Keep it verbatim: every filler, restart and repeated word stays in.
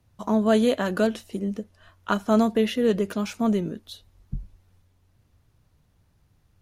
Envoyé à Goldfield afin d'empêcher le déclenchement d'émeutes.